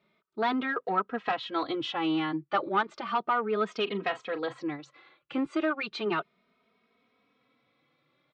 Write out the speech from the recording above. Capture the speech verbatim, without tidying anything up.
Lender or professional in Cheyenne that wants to help our real estate investor listeners, consider reaching out.